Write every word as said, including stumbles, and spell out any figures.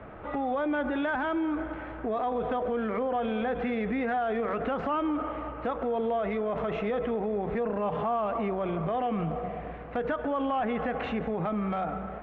ومد لهم وأوثق العرى التي بها يعتصم تقوى الله وخشيته في الرخاء والبرم، فتقوى الله تكشف هما